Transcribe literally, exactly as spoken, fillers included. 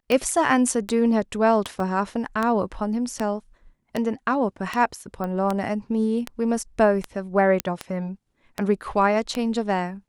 If Sir Ensor Doone had dwelt for half an hour upon himself, and an hour perhaps upon Lorna and me, we must both have wearied of him, and require change of air.